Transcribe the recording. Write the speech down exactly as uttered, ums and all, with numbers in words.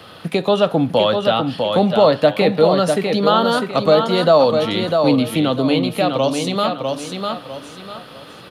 Che cosa comporta? Che cosa comporta? Comporta che per una settimana, a partire da oggi, quindi fino a domenica prossima,